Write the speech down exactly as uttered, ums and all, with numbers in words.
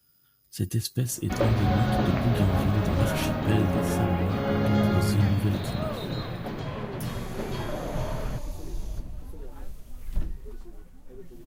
Cette espèce est endémique de Bougainville dans l'archipel des Samoa en Papouasie-Nouvelle-Guinée.